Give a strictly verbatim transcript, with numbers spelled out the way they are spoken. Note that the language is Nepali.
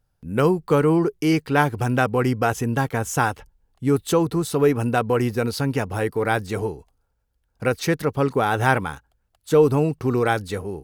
नौ करोड एक लाखभन्दा बढी बासिन्दाका साथ यो चौथो सबैभन्दा बढी जनसङ्ख्या भएको राज्य हो र क्षेत्रफलको आधारमा चौधौँ ठुलो राज्य हो।